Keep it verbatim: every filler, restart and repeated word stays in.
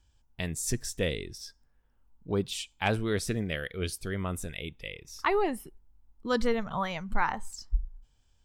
and six days, which, as we were sitting there, it was three months and eight days. I was legitimately impressed.